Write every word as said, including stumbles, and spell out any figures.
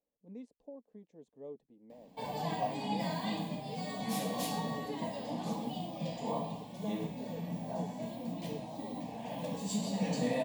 When these poor creatures grow to be men,